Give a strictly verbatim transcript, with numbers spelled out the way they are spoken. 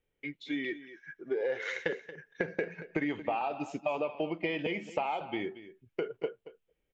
é, privado se torna público e ele nem sabe.